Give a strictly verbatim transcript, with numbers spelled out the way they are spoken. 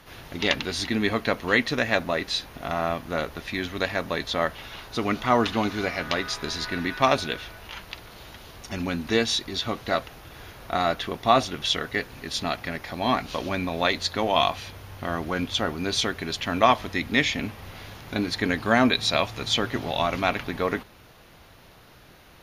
Again, this is going to be hooked up right to the headlights, uh, the, the fuse where the headlights are. So when power is going through the headlights, this is going to be positive. And when this is hooked up uh, to a positive circuit, it's not going to come on. But when the lights go off, or when, sorry, when this circuit is turned off with the ignition, then it's going to ground itself. That circuit will automatically go to